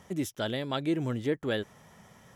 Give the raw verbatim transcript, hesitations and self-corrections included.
दिसतालें मागीर म्हणजे टुवॅल्थ